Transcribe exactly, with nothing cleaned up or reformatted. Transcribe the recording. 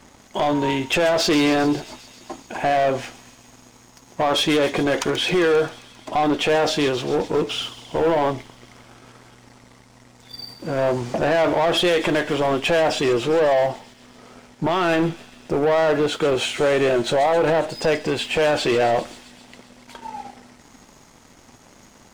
on the chassis end have R C A connectors here on the chassis as well. Oops, hold on. Um, they have R C A connectors on the chassis as well. Mine, the wire just goes straight in, so I would have to take this chassis out